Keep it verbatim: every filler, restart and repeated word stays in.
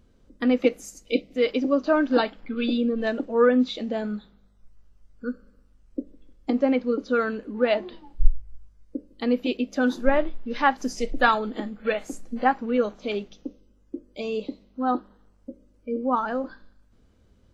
And if it's it uh, it will turn to like green and then orange and then huh? and then it will turn red. And if it turns red, you have to sit down and rest. That will take a well a while.